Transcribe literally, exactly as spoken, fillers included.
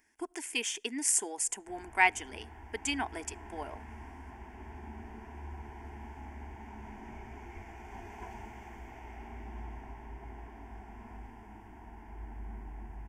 Put the fish in the sauce to warm gradually, but do not let it boil.